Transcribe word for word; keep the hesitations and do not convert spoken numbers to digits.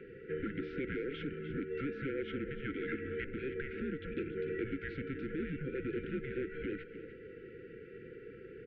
السابع عشر والتاسع عشر من يناير إنها كثارة الأرض التي ستتباين على أبراج آب